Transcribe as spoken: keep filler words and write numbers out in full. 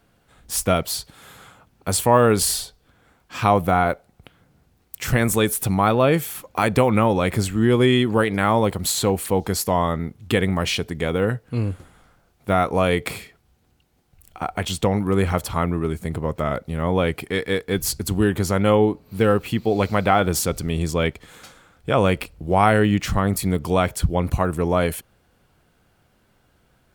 steps. As far as how that translates to my life, I don't know. Like, because really right now, like, I'm so focused on getting my shit together mm. that, like, I just don't really have time to really think about that, you know? Like, it, it, it's it's weird because I know there are people, like my dad has said to me, he's like, yeah, like, why are you trying to neglect one part of your life?